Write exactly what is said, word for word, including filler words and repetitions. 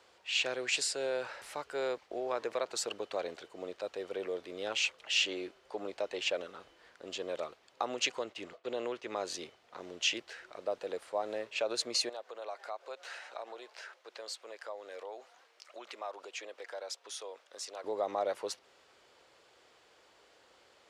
și a reușit să facă o adevărată sărbătoare între comunitatea evreilor din Iași și comunitatea iașeană în general. Am muncit continuu. Până în ultima zi am muncit, a dat telefoane și a dus misiunea până la capăt. A murit, putem spune, ca un erou. Ultima rugăciune pe care a spus-o în sinagoga mare a fost